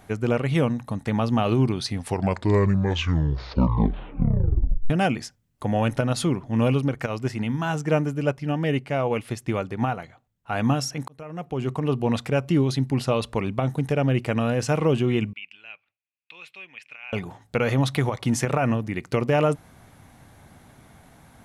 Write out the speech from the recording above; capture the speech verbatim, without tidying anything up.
de la región con temas maduros y en formato de animación nacionales, como Ventana Sur, uno de los mercados de cine más grandes de Latinoamérica, o el Festival de Málaga. Además, encontraron apoyo con los bonos creativos impulsados por el Banco Interamericano de Desarrollo y el BitLab. Todo esto demuestra algo, pero dejemos que Joaquín Serrano, director de Alas